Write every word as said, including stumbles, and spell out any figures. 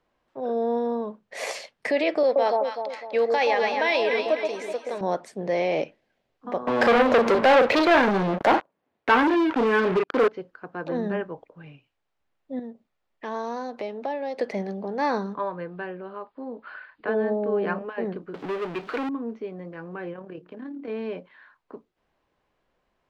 어, 그리고 막 요가 양말 이런 것도 있었던 것 같은데 막 그런 것도 따로 필요한가? 나는 그냥 미끄러질까봐 맨발 응, 벗고 해. 응. 아, 맨발로 해도 되는구나. 어, 맨발로 하고, 나는 또 오, 양말, 이렇게, 응, 무- 물론 미끄럼방지 있는 양말 이런 게 있긴 한데, 그,